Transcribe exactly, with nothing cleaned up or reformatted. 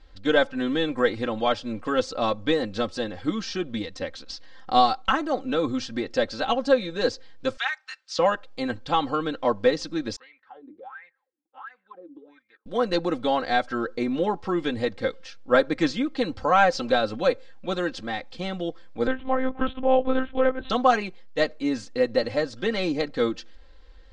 Good afternoon, men. Great hit on Washington. Chris, uh, Ben jumps in. Who should be at Texas? Uh, I don't know who should be at Texas. I'll tell you this. The fact that Sark and Tom Herman are basically the same kind of guy, I would have believed that, one, they would have gone after a more proven head coach, right? Because you can pry some guys away, whether it's Matt Campbell, whether it's Mario Cristobal, whether it's whatever. Somebody that is uh, that has been a head coach